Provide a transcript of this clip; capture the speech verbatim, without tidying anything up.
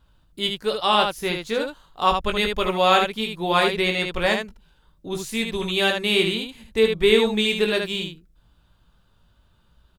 इक हादसे च अपने परोआर गी गोआई देने परैंत्त उस्सी दुनिया न्हेरी ते बे-उम्मीद लग्गी।